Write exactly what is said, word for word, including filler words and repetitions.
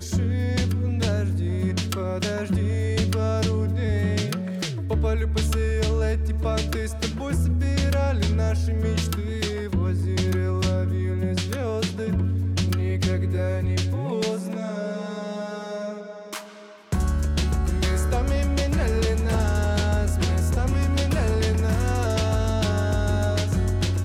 Подожди, подожди пару дней. По полю посеял эти понты, с тобой собирали наши мечты. В озере ловили звезды, никогда не поздно. Местами меняли нас, местами меняли нас.